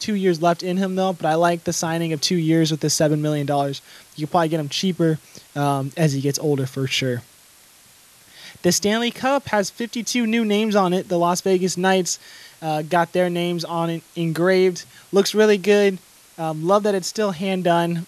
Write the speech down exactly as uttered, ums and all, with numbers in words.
two years left in him, though, but I like the signing of two years with the seven million dollars. You can probably get him cheaper um, as he gets older for sure. The Stanley Cup has fifty-two new names on it. The Las Vegas Knights uh, got their names on it engraved. Looks really good. Um, love that it's still hand done.